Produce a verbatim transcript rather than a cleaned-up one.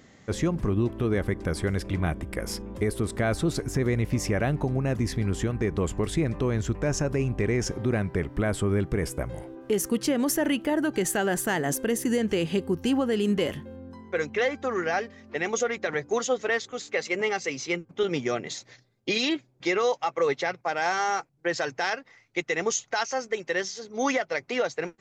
producto de afectaciones climáticas. Estos casos se beneficiarán con una disminución de dos por ciento en su tasa de interés durante el plazo del préstamo. Escuchemos a Ricardo Quesada Salas, presidente ejecutivo del INDER. Pero en crédito rural tenemos ahorita recursos frescos que ascienden a seiscientos millones. Y quiero aprovechar para resaltar que tenemos tasas de intereses muy atractivas. Tenemos